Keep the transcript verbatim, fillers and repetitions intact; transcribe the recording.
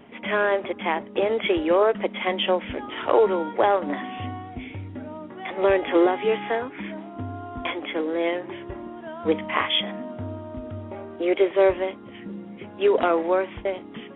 It's time to tap into your potential for total wellness and learn to love yourself and to live with passion. You deserve it. You are worth it.